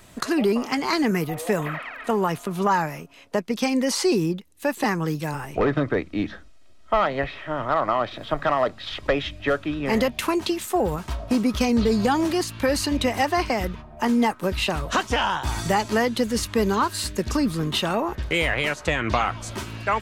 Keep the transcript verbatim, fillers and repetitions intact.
including an animated film, The Life of Larry, that became the seed for Family Guy. What do you think they eat? Oh, yes, uh, I don't know, some kind of like space jerky. Or... And at twenty-four, he became the youngest person to ever head a network show. Hotcha! That led to the spin-offs, The Cleveland Show. Here, here's ten bucks. Don't